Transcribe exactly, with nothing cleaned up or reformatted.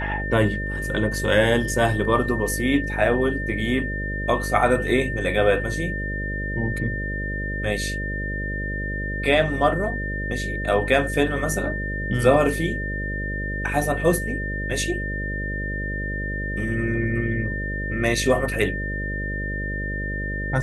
طيب هسألك سؤال سهل برضو بسيط، حاول تجيب أقصى عدد إيه من الإجابات، ماشي؟ اوكي. ماشي. كام مرة، ماشي، أو كام فيلم مثلا امم ظهر فيه حسن حسني، ماشي؟ مم، ماشي، وأحمد حلمي.